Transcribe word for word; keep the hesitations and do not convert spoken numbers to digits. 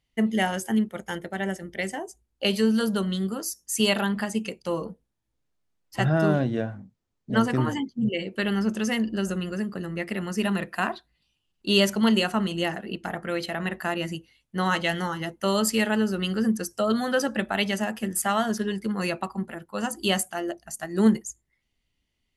empleado es tan importante para las empresas, ellos los domingos cierran casi que todo. O sea, Ah, tú, ya, ya no sé cómo es entiendo. en Chile, pero nosotros en los domingos en Colombia queremos ir a mercar y es como el día familiar y para aprovechar a mercar y así. No, allá no, allá todo cierra los domingos, entonces todo el mundo se prepara y ya sabe que el sábado es el último día para comprar cosas y hasta el, hasta el lunes.